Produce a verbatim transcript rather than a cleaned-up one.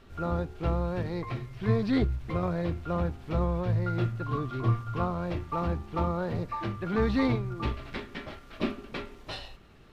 Fly, fly, Flugie, fly, fly, fly, the Flugie, fly, fly, fly, the Flugie.